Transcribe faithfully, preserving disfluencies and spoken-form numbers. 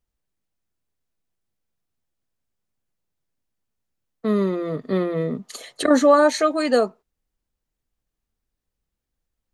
嗯嗯，就是说社会的